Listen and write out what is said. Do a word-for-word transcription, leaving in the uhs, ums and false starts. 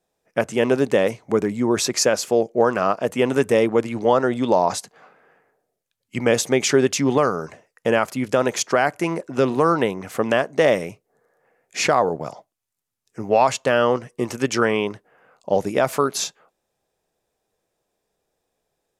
At the end of the day, whether you were successful or not, at the end of the day, whether you won or you lost, you must make sure that you learn. And after you've done extracting the learning from that day, shower well and wash down into the drain all the efforts,